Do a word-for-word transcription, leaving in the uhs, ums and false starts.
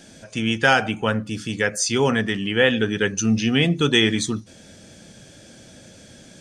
Attività di quantificazione del livello di raggiungimento dei risultati